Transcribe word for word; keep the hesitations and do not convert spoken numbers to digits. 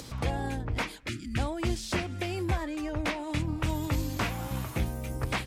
But when you know you should be minding your own.